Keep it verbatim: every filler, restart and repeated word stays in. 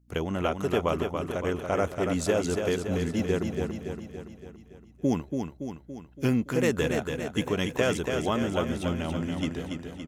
împreună la câteva lucruri care îl caracterizează pe un lider bun. unu. Încrederea îi conectează pe oameni la viziunea unui lider.